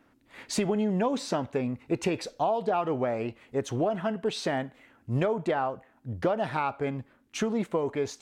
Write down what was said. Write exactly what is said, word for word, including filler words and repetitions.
See, when you know something, it takes all doubt away. It's one hundred percent, no doubt, gonna happen, truly focused,